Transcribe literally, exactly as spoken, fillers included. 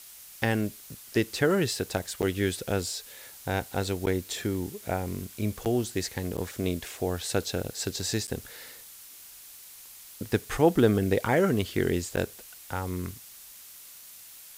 and the terrorist attacks were used as uh, as a way to um, impose this kind of need for such a such a system. The problem and the irony here is that um,